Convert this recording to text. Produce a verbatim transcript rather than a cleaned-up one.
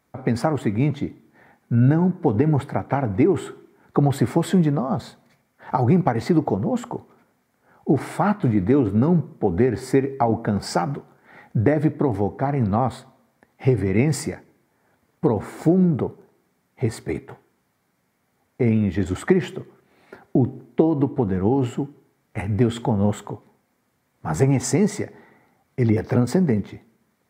pensar o seguinte: não podemos tratar Deus como se fosse um de nós, alguém parecido conosco. O fato de Deus não poder ser alcançado deve provocar em nós reverência, profundo respeito. Em Jesus Cristo, o Todo-Poderoso é Deus conosco, mas em essência, Ele é transcendente,